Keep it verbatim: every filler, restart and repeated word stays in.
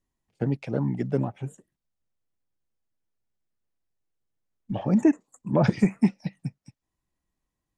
فاهم الكلام جدا وهتحس. ما هو انت ما